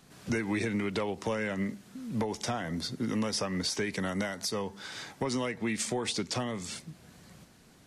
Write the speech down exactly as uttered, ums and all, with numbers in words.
that we hit into a double play on both times, unless I'm mistaken on that. So it wasn't like we forced a ton of